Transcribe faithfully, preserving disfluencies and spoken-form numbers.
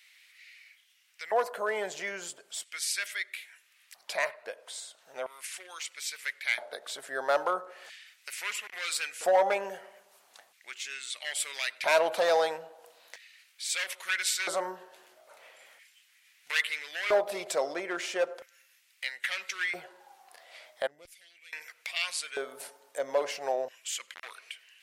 The North Koreans used specific tactics, and there were four specific tactics, if you remember. The first one was informing, which is also like tattletaling, self-criticism, breaking loyalty to leadership and country, and withholding positive emotional support.